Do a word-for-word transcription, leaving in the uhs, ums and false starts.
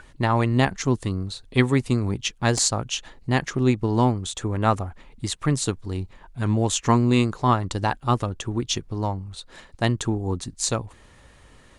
Now in natural things, everything which, as such, naturally belongs to another is principally and more strongly inclined to that other to which it belongs, than towards itself.